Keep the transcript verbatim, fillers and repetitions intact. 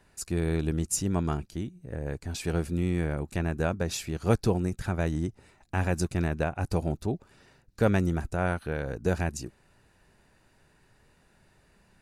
Parce que le métier m'a manqué. Euh, quand je suis revenu euh, au Canada, ben, je suis retourné travailler à Radio-Canada à Toronto comme animateur euh, de radio.